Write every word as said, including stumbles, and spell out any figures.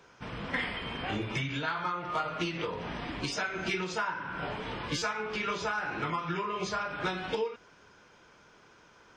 Hindi lamang partido, isang kilusan, isang kilusan na maglulungsad ng tulong